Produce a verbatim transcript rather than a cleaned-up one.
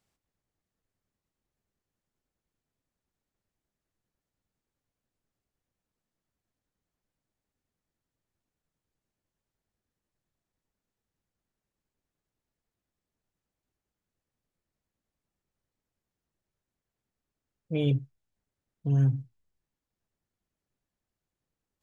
مين؟ مم.